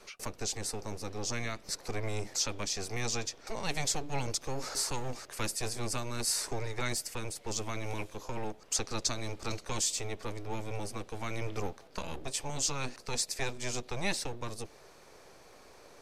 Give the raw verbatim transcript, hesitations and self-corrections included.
Faktycznie są tam zagrożenia, z którymi trzeba się zmierzyć. No, największą bolączką są kwestie związane z chuligaństwem, spożywaniem alkoholu, przekraczaniem prędkości, nieprawidłowym oznakowaniem dróg. To być może ktoś stwierdzi, że to nie są bardzo